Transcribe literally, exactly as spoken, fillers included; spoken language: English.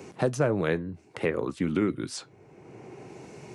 Heads I win, tails you lose.